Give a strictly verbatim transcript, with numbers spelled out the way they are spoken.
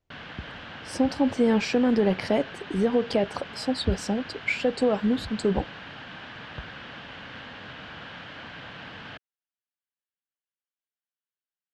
cent trente et un chemin de la Crête, zéro quatre, cent soixante Château-Arnoux-Montauban.